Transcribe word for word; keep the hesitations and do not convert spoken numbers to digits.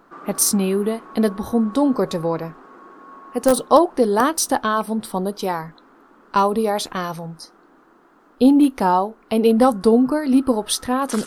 Het sneeuwde en het begon donker te worden. Het was ook de laatste avond van het jaar, oudejaarsavond. In die kou en in dat donker liep er op straat een